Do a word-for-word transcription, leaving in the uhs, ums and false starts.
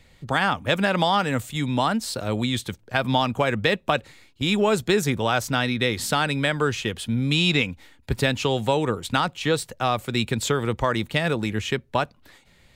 Brown. We haven't had him on in a few months. Uh, we used to have him on quite a bit, but he was busy the last ninety days, signing memberships, meeting potential voters, not just uh, for the Conservative Party of Canada leadership, but